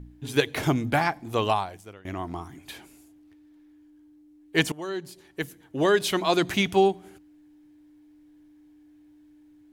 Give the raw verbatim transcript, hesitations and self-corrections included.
that combat the lies that are in our mind. It's words, if words from other people